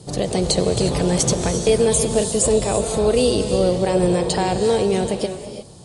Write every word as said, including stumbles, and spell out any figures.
które tańczyły kilkanaście pań. Jedna super piosenka o furii i były ubrane na czarno i miały takie